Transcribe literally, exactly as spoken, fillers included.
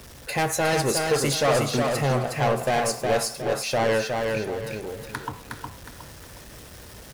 Cat's Eyes was first shot in Boottown, Halifax, West Yorkshire, England.